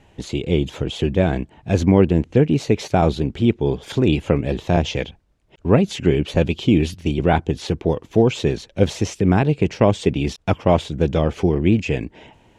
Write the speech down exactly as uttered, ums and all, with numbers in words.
Aid for Sudan as more than thirty-six thousand people flee from El Fasher. Rights groups have accused the Rapid Support Forces of systematic atrocities across the Darfur region